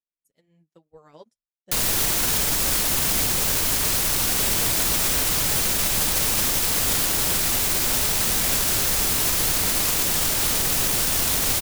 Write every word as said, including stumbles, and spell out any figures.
in the world.